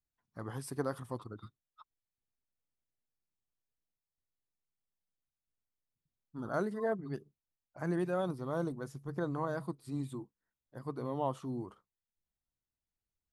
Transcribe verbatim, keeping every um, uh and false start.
يعني بحس كده اخر فتره دي. من الاهلي كده بي- الاهلي بعيد قوي عن الزمالك، بس الفكره ان هو ياخد زيزو، ياخد امام عاشور.